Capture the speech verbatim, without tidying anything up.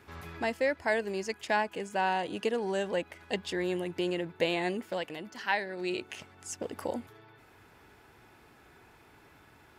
My favorite part of the music track is that you get to live like a dream, like being in a band for like an entire week. It's really cool.